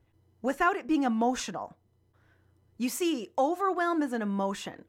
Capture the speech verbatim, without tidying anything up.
without it being emotional. You see, overwhelm is an emotion.